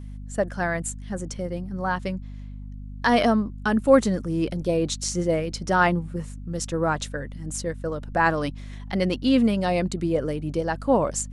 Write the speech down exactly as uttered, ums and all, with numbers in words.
said Clarence, hesitating and laughing. "I am unfortunately engaged today to dine with Mister Rochford and Sir Philip Baddely, and in the evening I am to be at Lady Delacour's.